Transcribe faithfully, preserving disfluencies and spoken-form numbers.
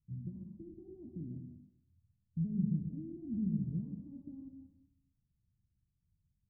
ذاتها نقية بيد أن ابن رواحة